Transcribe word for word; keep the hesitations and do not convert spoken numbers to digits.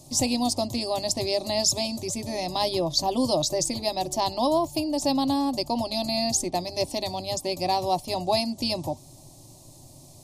Seguimos contigo en este viernes veintisiete de mayo. Saludos de Silvia Merchán. Nuevo fin de semana de comuniones y también de ceremonias de graduación. Buen tiempo.